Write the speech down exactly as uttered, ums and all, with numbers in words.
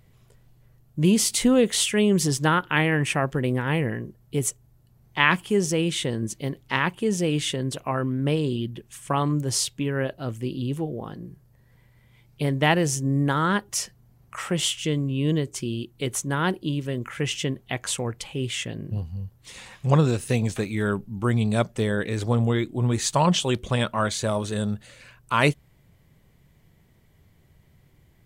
These two extremes is not iron sharpening iron. It's accusations, and accusations are made from the spirit of the evil one. And that is not Christian unity. It's not even Christian exhortation. Mm-hmm. One of the things that you're bringing up there is when we when we staunchly plant ourselves in, I